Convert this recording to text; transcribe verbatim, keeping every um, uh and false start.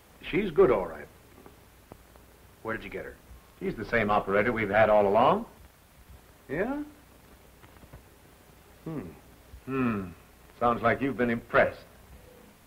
She's good, all right. Where did you get her? She's the same operator we've had all along. Yeah? Hmm. Hmm. Sounds like you've been impressed.